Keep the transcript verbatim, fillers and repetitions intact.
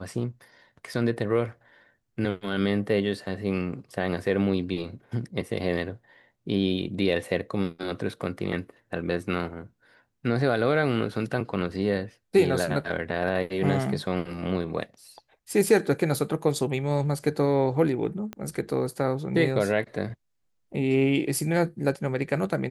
así, que son de terror. Normalmente ellos hacen, saben hacer muy bien ese género. Y de al ser como en otros continentes, tal vez no, no se valoran, no son tan conocidas. Sí, Y nos, la no- verdad hay unas que mm, son muy buenas. sí es cierto, es que nosotros consumimos más que todo Hollywood, ¿no? Más que todo Estados Sí, Unidos. correcto. Y el cine latinoamericano también